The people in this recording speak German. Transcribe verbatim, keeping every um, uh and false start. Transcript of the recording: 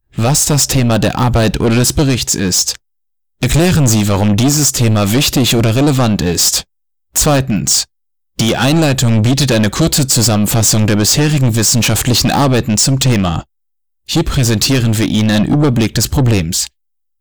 was das Thema der Arbeit oder des Berichts ist. Erklären Sie, warum dieses Thema wichtig oder relevant ist. Zweitens. Die Einleitung bietet eine kurze Zusammenfassung der bisherigen wissenschaftlichen Arbeiten zum Thema. Hier präsentieren wir Ihnen einen Überblick des Problems.